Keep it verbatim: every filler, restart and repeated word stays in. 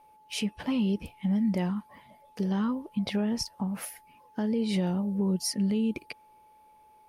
She played Amanda, the love interest of Elijah Wood's lead.